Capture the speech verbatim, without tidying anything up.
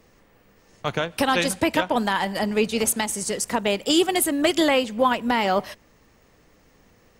OK. Can I just pick yeah. up on that and, and read you this message that's come in? Even as a middle-aged white male...